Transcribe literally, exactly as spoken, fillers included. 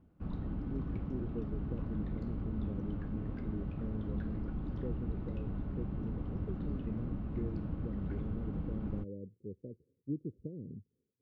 which is fine.